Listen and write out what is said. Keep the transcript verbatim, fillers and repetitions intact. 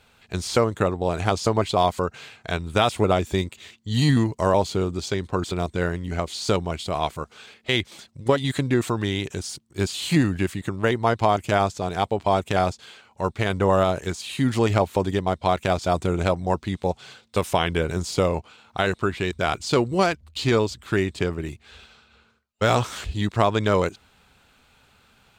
and so incredible and has so much to offer. And that's what I think. You are also the same person out there, and you have so much to offer. Hey, what you can do for me is, is huge. If you can rate my podcast on Apple Podcasts or Pandora, it's hugely helpful to get my podcast out there to help more people to find it. And so I appreciate that. So what kills creativity? Well, you probably know it.